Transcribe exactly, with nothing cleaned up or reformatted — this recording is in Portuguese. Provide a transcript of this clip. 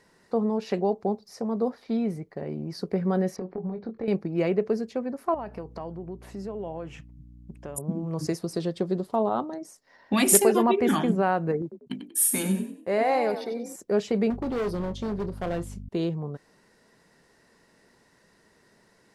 tornou, chegou ao ponto de ser uma dor física, e isso permaneceu por muito tempo. E aí depois eu tinha ouvido falar, que é o tal do luto fisiológico. Então, não sei se você já tinha ouvido falar, mas depois dá uma pesquisada aí. Sim. É, eu achei, eu achei bem curioso, eu não tinha ouvido falar esse termo, né?